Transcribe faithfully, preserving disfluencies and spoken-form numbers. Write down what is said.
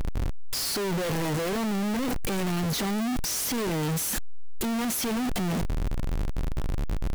Su verdadero nombre era John Sears y nació en